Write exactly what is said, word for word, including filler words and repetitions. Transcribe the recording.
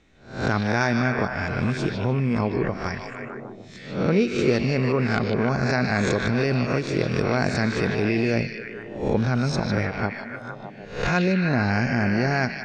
จำได้มากกว่าอ่านแล้วไม่เขียนเพราะมันมีเอาพูดออกไปวันนี้เขียนเห็นคนถามผมว่าอาจารย์อ่านจบทั้งเล่มก็เขียนหรือว่าอาจารย์เขียนไปเรื่อยๆผมทำทั้งสองแบบครับถ้าเล่มหนาอ่านยาก